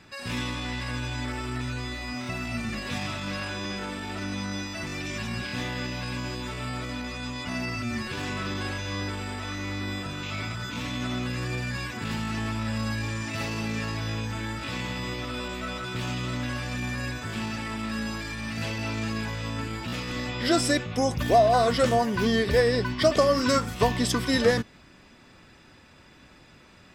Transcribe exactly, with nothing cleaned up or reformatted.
Je sais pourquoi je m'ennuierai, j'entends le vent qui souffle, il est